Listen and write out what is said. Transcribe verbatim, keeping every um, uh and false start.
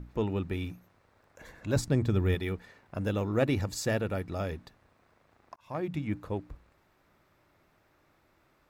people will be listening to the radio and they'll already have said it out loud. How do you cope?